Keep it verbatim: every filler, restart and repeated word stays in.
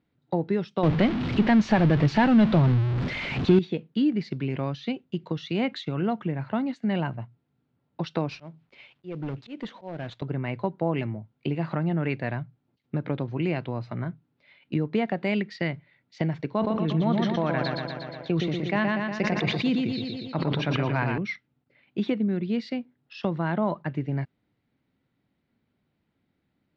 ο οποίος τότε ήταν σαράντα τεσσάρων ετών και είχε ήδη συμπληρώσει είκοσι έξι ολόκληρα χρόνια στην Ελλάδα. Ωστόσο, η εμπλοκή της χώρας στον Κρημαϊκό πόλεμο λίγα χρόνια νωρίτερα, με πρωτοβουλία του Όθωνα, η οποία κατέληξε σε ναυτικό αποκλεισμό της χώρας και ουσιαστικά σε κατοχήρηση από τους Αγγλογάλους, είχε δημιουργήσει σοβαρό αντιδυναμισμό